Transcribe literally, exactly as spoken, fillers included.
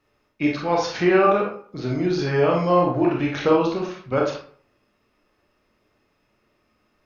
It was feared the museum would be closed, but